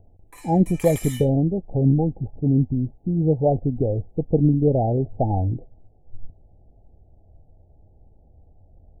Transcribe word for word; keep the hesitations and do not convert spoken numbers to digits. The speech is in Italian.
Anche qualche band con molti strumentisti usa qualche guest per migliorare il sound.